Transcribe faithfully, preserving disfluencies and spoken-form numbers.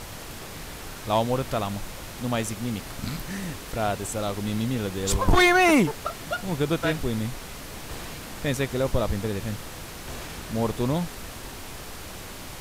L-am omorât pe ăla, mă. Nu mai zic nimic. Frate, săracul, mi-e milă de el. Ce pui mei? Nu, că dă-te în pui mei. Pensai că le-au pe ăla printre defeni. Mort unul.